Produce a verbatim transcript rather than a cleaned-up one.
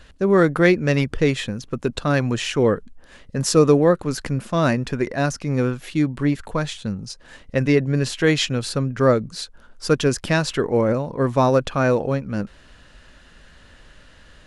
There were a great many patients, but the time was short, and so the work was confined to the asking of a few brief questions and the administration of some drugs, such as castor oil or volatile ointment.